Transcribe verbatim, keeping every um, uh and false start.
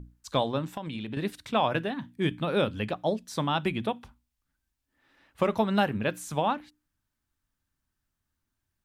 Skal en familiebedrift klare det uten å ødelegge alt som er bygget opp? For å komme nærmere et svar